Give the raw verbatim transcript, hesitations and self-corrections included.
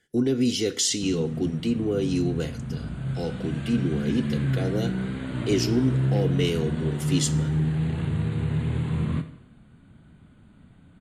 Una bijecció contínua i oberta o contínua i tancada és un homeomorfisme.